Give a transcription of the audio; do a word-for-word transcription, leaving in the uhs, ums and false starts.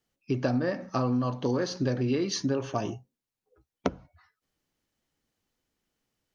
i també al nord-oest de Riells del Fai.